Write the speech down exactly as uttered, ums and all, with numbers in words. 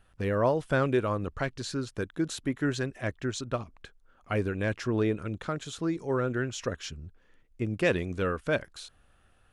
They are all founded on the practices that good speakers and actors adopt, either naturally and unconsciously or under instruction, in getting their effects.